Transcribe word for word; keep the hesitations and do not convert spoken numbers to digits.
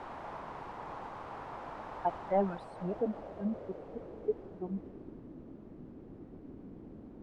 But there were certain unprotected rooms.